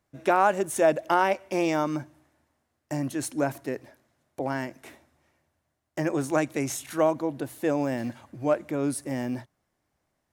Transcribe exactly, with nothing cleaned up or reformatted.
God had said, I am, and just left it blank. And it was like they struggled to fill in what goes in